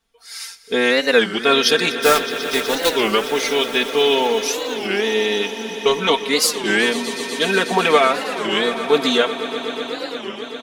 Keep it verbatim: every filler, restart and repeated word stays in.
Eh, era el diputado socialista que contó con el apoyo de todos eh, los bloques. Eh, ¿Cómo le va? Eh, buen día.